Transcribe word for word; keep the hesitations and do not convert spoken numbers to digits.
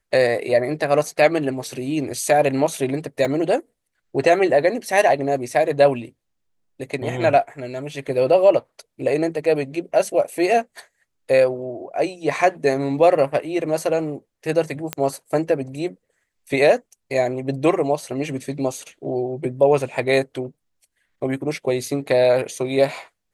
آه يعني انت خلاص تعمل للمصريين السعر المصري اللي انت بتعمله ده، وتعمل الاجانب سعر اجنبي، سعر دولي. لكن احنا امم. لا، احنا ما بنعملش كده، وده غلط، لان انت كده بتجيب اسوأ فئة. آه واي حد من بره فقير مثلا تقدر تجيبه في مصر، فانت بتجيب فئات يعني بتضر مصر مش بتفيد مصر، وبتبوظ الحاجات، وما بيكونوش كويسين كسياح.